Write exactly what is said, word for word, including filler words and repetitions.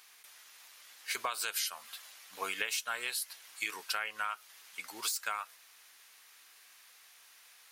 Chyba zewsząd, bo i leśna jest, i ruczajna, i górska.